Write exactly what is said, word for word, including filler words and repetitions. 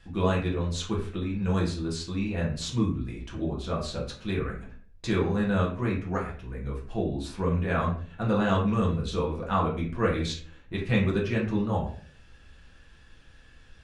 glided on swiftly, noiselessly, and smoothly towards Ursat's clearing, till, in a great rattling of poles thrown down, and the loud murmurs of Allah be praised, it came with a gentle knock.